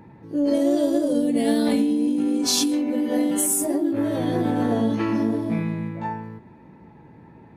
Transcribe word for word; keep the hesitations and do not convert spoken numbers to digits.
لو نعيش بلا سماح